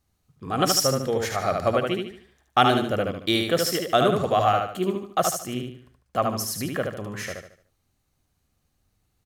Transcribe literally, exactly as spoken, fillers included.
मनस्सन्तोषः भवति। अनन्तरम् एकस्य अनुभवः किम् अस्ति तं स्वीकर्तुं शक्यते।